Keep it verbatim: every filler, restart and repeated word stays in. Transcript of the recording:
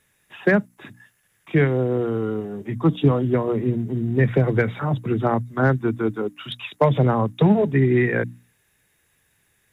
fait que, écoute, il y a, il y a une effervescence présentement de, de, de tout ce qui se passe alentour des...